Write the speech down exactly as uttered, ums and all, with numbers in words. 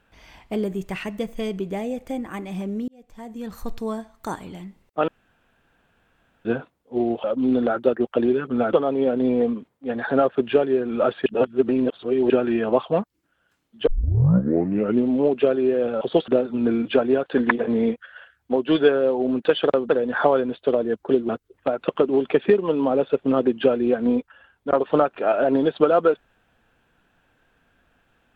الذي تحدث بداية عن أهمية هذه الخطوة قائلا: ومن الأعداد القليلة من الأعداد أنا يعني يعني إحنا في الجالية الآسيوية الذبيحة وجالية ضخمة يعني مو جالية خصوصا من الجاليات اللي يعني موجودة ومنتشرة يعني حوالين استراليا بكل البلاد. فأعتقد والكثير من مع الأسف من هذه الجالية يعني نعرف هناك يعني نسبة لا بأس